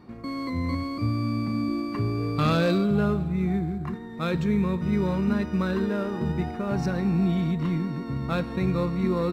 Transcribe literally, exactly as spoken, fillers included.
I love you, I dream of you all night, my love, because I need you. I think of you all